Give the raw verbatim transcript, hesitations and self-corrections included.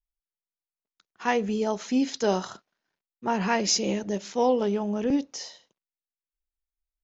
Hy wie al fyftich, mar hy seach der folle jonger út.